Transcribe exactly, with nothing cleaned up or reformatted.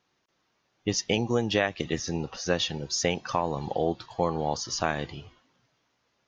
His England jacket is in the possession of Saint Columb Old Cornwall Society.